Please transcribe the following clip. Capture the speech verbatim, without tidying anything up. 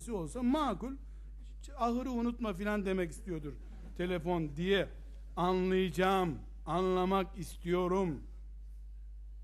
olsa makul, ahırı unutma filan demek istiyordur telefon diye anlayacağım, anlamak istiyorum.